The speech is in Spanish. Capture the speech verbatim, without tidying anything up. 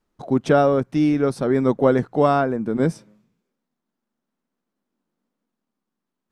escuchado estilos, sabiendo cuál es cuál, ¿entendés?